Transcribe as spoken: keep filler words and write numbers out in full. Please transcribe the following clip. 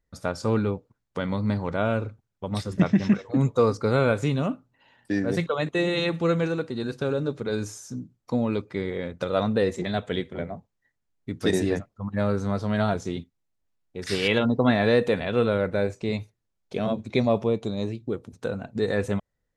estás solo, podemos mejorar, vamos a estar siempre juntos, cosas así, ¿no? Sí, sí. Básicamente, pura mierda lo que yo le estoy hablando, pero es como lo que trataron de decir en la película, ¿no? Y pues Sí, sí, es sí. más o menos, más o menos así. Que sí, la única manera de detenerlo, la verdad es que, ¿quién, va- quién va a poder tener ese hijo de puta na- de ese